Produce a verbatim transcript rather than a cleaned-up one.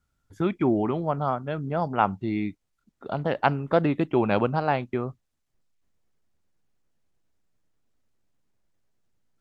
xứ chùa đúng không anh ha, nếu mình nhớ không lầm thì anh thấy anh có đi cái chùa nào bên Thái Lan chưa?